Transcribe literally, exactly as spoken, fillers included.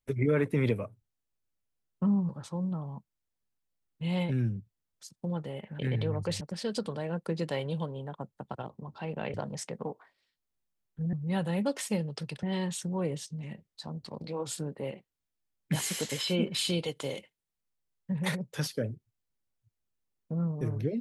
言われてみれば。うん、そんな、ね、うん。そこまでうん。うん留学して、私はちょっと大学時代日本にいなかったから、まあ、海外なんですけど、うん、いや、大学生の時ね、すごいですね。ちゃんと行数で安くてし仕入れて。確かに。うんでも、うん。